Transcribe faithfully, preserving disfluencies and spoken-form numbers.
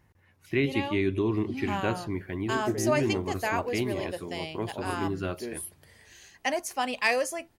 В-третьих, ею должен учреждаться механизм углубленного рассмотрения этого вопроса в Организации.